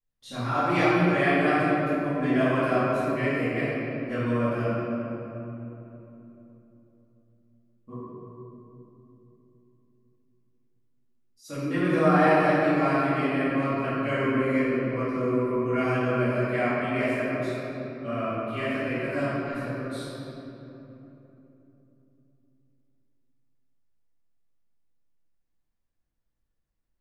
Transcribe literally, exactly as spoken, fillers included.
अच्छा, हाँ, अभी आपने प्रयागराज जब मतलब कुंभ मेला हुआ था, आप उस दिन गए थे क्या, जब हुआ था? सुनने में तो आया था कि वहाँ की ट्रेनें बहुत खट्टर हो गई है, तो बहुत लोगों को बुरा हाल हो गया था। क्या आपने भी ऐसा कुछ आ, किया था, देखा था ऐसा कुछ?